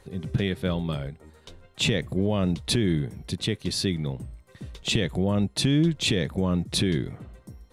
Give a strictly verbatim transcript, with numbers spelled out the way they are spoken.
into P F L mode. Check one, two to check your signal. Check one, two, check one, two.